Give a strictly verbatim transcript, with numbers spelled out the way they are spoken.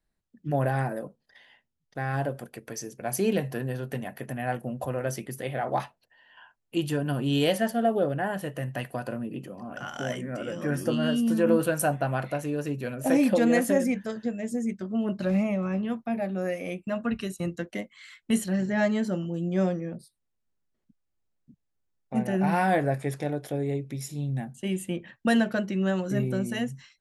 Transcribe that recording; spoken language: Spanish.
Morado. Claro, porque pues es Brasil, entonces eso tenía que tener algún color así que usted dijera, guau. Y yo no, y esa sola huevonada, setenta y cuatro mil. Y yo, ay, Ay, coño, yo Dios esto, me- esto yo lo mío. uso en Santa Marta, sí o sí, yo no sé Ay, qué yo voy a hacer. necesito, yo necesito como un traje de baño para lo de ECNO porque siento que mis trajes de baño son muy ñoños. Para... Entonces, Ah, ¿verdad que es que al otro día hay piscina? sí, sí. Bueno, continuemos. Entonces, Sí.